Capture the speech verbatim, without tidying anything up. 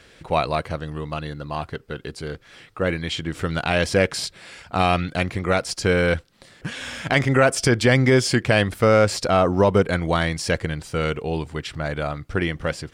quite like having real money in the market, but it's a great initiative from the A S X. Um, and congrats to and congrats to Cengiz, who came first, uh, Robert and Wayne second and third, all of which made um, pretty impressive